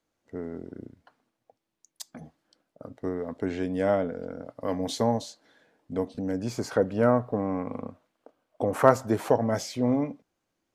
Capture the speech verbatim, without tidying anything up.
peu, un peu, un peu génial, euh, à mon sens. Donc il m'a dit ce serait bien qu'on qu'on fasse des formations